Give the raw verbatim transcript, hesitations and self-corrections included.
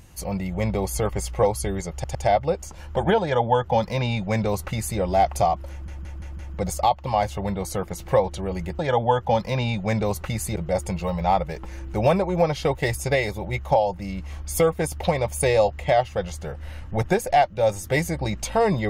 on the Windows Surface Pro series of tablets, but really it'll work on any Windows P C or laptop. But it's optimized for Windows Surface Pro to really get it'll work on any Windows P C, the best enjoyment out of it. The one that we want to showcase today is what we call the Surface Point of Sale Cash Register. What this app does is basically turn your